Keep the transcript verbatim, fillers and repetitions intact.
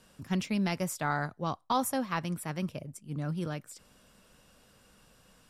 country megastar while also having seven kids. You know he likes